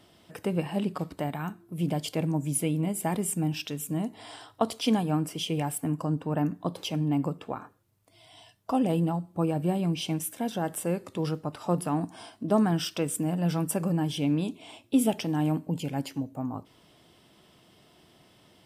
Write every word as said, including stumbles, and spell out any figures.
W perspektywie helikoptera widać termowizyjny zarys mężczyzny, odcinający się jasnym konturem od ciemnego tła. Kolejno pojawiają się strażacy, którzy podchodzą do mężczyzny leżącego na ziemi i zaczynają udzielać mu pomocy.